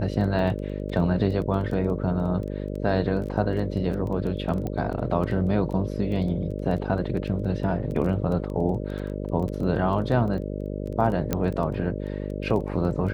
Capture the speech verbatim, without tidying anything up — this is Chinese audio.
那现在整的这些关税有可能在这个他的任期结束后就全部改了，导致没有公司愿意在他的这个政策下有任何的投投资，然后这样的发展就会导致受苦的都是